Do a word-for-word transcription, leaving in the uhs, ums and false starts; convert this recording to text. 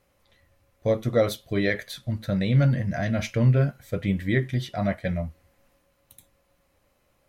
Portugals Projekt "Unternehmen in einer Stunde" verdient wirklich Anerkennung.